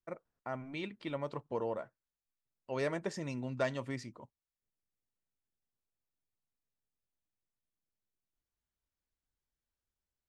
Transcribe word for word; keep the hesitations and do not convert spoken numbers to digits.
a mil kilómetros por hora. Obviamente sin ningún daño físico.